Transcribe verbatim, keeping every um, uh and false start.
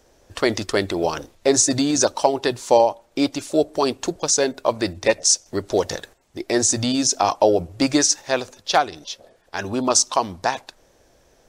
twenty twenty-one. N C Ds accounted for eighty-four point two percent of the deaths reported. The N C Ds are our biggest health challenge, and we must combat